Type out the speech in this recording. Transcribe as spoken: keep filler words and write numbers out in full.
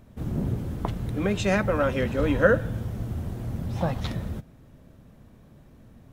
What makes you happen around here, Joe? You hurt? It's like